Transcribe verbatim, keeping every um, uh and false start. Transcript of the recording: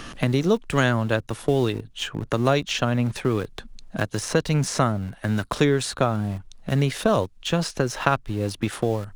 And he looked round at the foliage with the light shining through it, at the setting sun and the clear sky, and he felt just as happy as before.